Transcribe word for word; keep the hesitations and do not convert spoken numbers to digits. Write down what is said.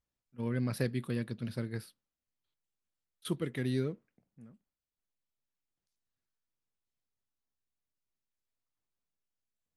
Lo vuelve más épico ya que Tony Stark es súper querido, ¿no?